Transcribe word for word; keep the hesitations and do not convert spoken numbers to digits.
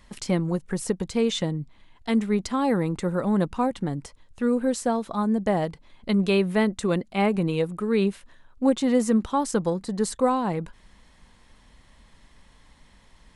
left him with precipitation, and retiring to her own apartment, threw herself on the bed and gave vent to an agony of grief which it is impossible to describe.